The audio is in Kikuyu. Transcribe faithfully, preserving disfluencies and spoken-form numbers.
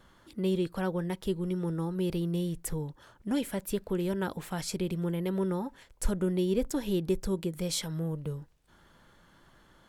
nĩ irio ikoragwo na kĩguni mũno mĩĩrĩ-inĩ itũ, no ibatiĩ kũrĩo na ũbacĩrĩri mũnene mũno tondũ nĩ irĩ tũhĩndĩ tũngĩtheca mũndũ.